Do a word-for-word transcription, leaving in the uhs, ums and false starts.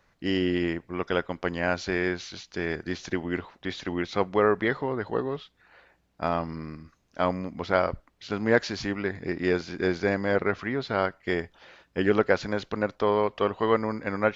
y lo que la compañía hace es este, distribuir, distribuir software viejo de juegos, am, a un- o sea, pues es muy accesible eh, y es, es D M R free, o sea que ellos lo que hacen es poner todo, todo el juego en un, en un